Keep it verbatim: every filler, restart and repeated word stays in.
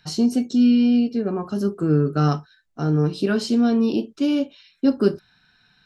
親戚というか、まあ、家族が、あの、広島にいて、よく